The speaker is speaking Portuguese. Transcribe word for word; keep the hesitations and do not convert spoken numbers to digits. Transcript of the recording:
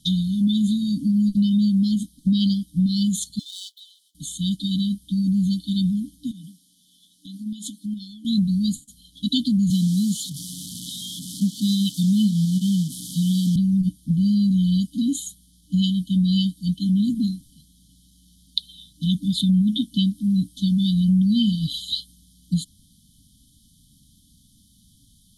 Ah, mas o, o nome mais, mais certo era tu dizer que era voluntário. Aí começa com uma hora ou duas. Eu estou te dizendo isso porque a minha irmã ela é de letras e ela também é contabilidade. Ela passou muito tempo trabalhando no I F.